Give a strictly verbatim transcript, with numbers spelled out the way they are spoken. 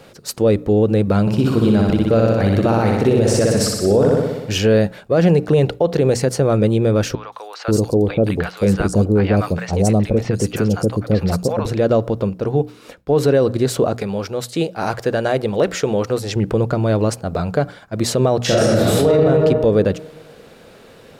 z tvojej pôvodnej banky chodí napríklad aj dva, aj tri mesiace skôr, že vážený klient, o tri mesiace vám meníme vašu úrokovú sadzbu, to im prikazuje zákon a ja mám presne tri mesiace čas na to, aby som sa porozhľadal po tom trhu, pozrel, kde sú aké možnosti a ak teda nájdem lepšiu možnosť, než mi ponúka moja vlastná banka, aby som mal čas do svojej banky povedať,